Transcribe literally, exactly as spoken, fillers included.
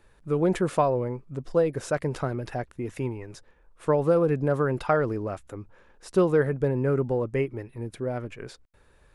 The winter following, the plague a second time attacked the Athenians, for although it had never entirely left them, still there had been a notable abatement in its ravages.